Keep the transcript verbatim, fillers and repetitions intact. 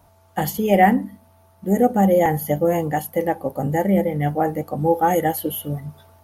Hasieran, Duero parean zegoen Gaztelako konderriaren hegoaldeko muga eraso zuen.